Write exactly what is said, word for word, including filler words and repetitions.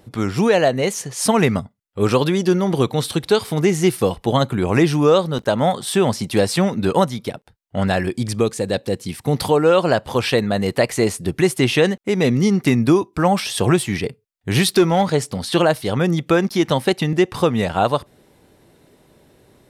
On peut jouer à la N E S sans les mains. Aujourd'hui, de nombreux constructeurs font des efforts pour inclure les joueurs, notamment ceux en situation de handicap. On a le Xbox Adaptative Controller, la prochaine manette Access de PlayStation et même Nintendo planche sur le sujet. Justement, restons sur la firme Nippon qui est en fait une des premières à avoir